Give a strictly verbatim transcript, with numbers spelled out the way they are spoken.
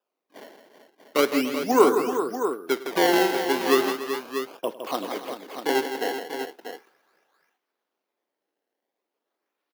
But the word, the code of punishment.